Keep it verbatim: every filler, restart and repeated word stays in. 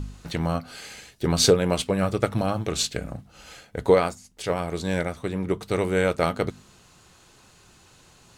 těma, těma silnýma, aspoň já to tak mám prostě, no. Jako já třeba hrozně rád chodím k doktorovi a tak, aby